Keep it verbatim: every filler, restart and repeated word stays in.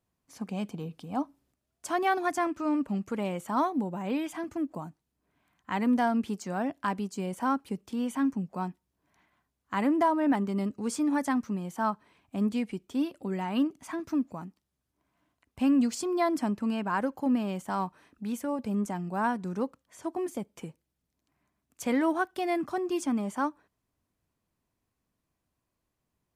소개해 드릴게요. 천연 화장품 봉프레에서 모바일 상품권, 아름다운 비주얼 아비주에서 뷰티 상품권, 아름다움을 만드는 우신 화장품에서 엔듀 뷰티 온라인 상품권, 백육십 년 전통의 마루코메에서 미소 된장과 누룩 소금 세트, 젤로 확 깨는 컨디션에서